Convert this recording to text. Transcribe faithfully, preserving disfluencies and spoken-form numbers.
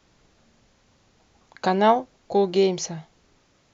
канал кулгеймса